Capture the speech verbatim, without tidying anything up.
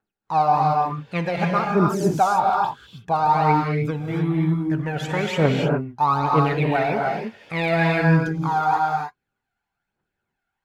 Um, and they have not been stopped by the new administration uh, in any way. And uh,